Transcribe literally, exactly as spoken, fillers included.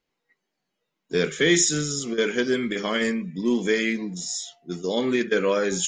Their faces were hidden behind blue veils, with only their eyes